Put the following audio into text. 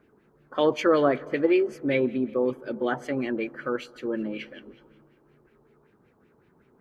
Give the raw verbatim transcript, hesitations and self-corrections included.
Cultural activities may be both a blessing and a curse to a nation.